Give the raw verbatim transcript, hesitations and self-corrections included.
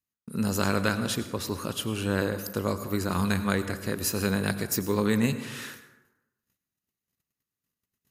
na záhradách našich posluchačů, že v trvalkových záhonech mají také vysazené nějaké cibuloviny.